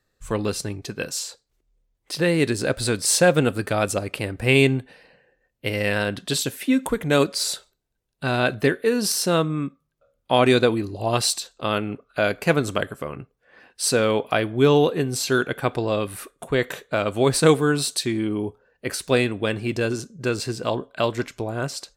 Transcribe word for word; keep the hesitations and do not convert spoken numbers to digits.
for listening to this. Today it is episode seven of the God's Eye campaign, and just a few quick notes. Uh, there is some audio that we lost on uh, Kevin's microphone, so I will insert a couple of quick uh, voiceovers to explain when he does does his El- Eldritch Blast.